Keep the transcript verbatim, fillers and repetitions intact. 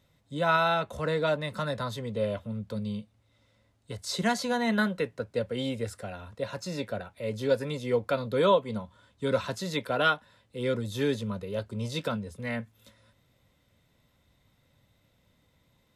いやー、これがね、かなり楽しみで、本当に。いや、チラシがね、なんて言ったってやっぱいいですから。で、はちじから、えー、じゅうがつにじゅうよっかの土曜日の夜はちじから、えー、夜じゅうじまで約にじかんですね。